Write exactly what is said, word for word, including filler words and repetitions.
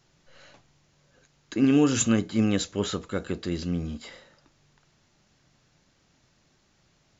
Ты не можешь найти мне способ, как это изменить?